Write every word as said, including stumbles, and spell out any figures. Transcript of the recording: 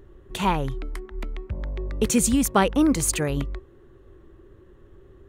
K. It is used by industry.